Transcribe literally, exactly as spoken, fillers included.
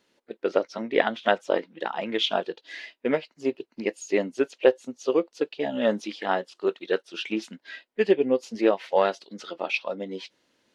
Mit Besatzung die Anschnallzeichen wieder eingeschaltet. Wir möchten Sie bitten, jetzt zu Ihren Sitzplätzen zurückzukehren und Ihren Sicherheitsgurt wieder zu schließen. Bitte benutzen Sie auch vorerst unsere Waschräume nicht.